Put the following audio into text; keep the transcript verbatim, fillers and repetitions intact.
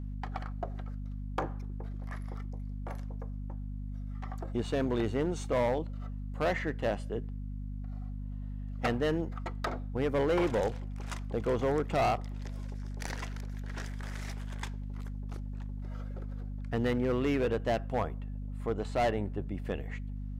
The assembly is installed, pressure tested, and then we have a label that goes over top, and then you'll leave it at that point for the siding to be finished.